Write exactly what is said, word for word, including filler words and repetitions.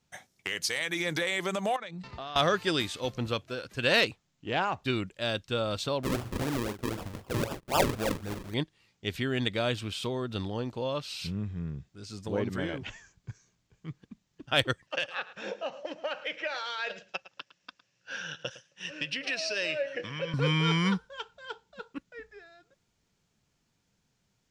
It's Andy and Dave in the morning. Uh, Hercules opens up the, today. Yeah. Dude, at uh, Celebrate. If you're into guys with swords and loincloths, mm-hmm. this is the Wait one for you. I heard that. Oh, my God. Did you just oh say, mm-hmm?